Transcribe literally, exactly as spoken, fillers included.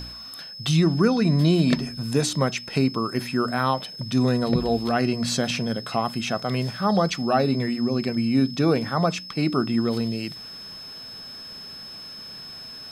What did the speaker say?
Do you really need this much paper if you're out doing a little writing session at a coffee shop? I mean, how much writing are you really going to be doing? How much paper do you really need?